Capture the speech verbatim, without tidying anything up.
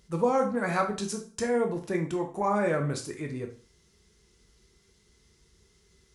The Wagner habit is a terrible thing to acquire, Mister Idiot.